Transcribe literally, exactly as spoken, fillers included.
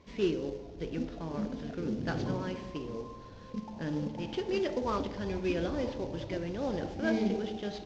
feel that you're part of the group. That's how I feel. And it took me a little while to kind of realise what was going on. At first it was just